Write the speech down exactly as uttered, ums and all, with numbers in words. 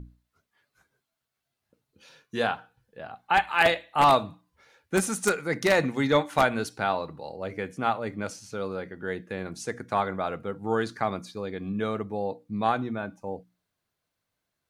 Yeah, yeah. I, I, um, this is to, again, we don't find this palatable. Like, it's not like necessarily like a great thing. I'm sick of talking about it, but Rory's comments feel like a notable, monumental